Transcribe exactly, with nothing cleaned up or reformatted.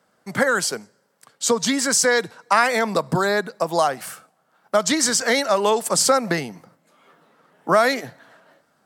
Comparison. So Jesus said, I am the bread of life. Now, Jesus ain't a loaf of sunbeam, right?